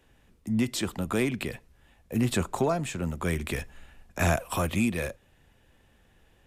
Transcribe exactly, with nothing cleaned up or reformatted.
Nitsuch na gailge, nitsuch coamsher na gailge, charíre